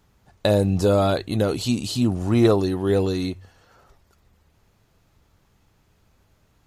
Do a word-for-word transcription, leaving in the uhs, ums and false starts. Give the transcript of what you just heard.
And, uh, you know, he, he really, really